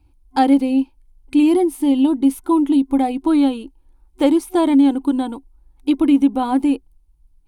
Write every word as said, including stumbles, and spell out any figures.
అరెరే! క్లియరెన్స్ సేల్‌లో డిస్కౌంట్లు ఇప్పుడు అయిపోయాయి. తెరుస్తారని అనుకున్నాను. ఇప్పుడు ఇది బాధే.